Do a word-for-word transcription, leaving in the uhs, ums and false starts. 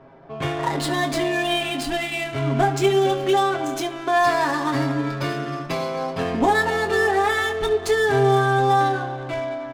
I tried to reach for you, but you have closed your mind. Whatever happened to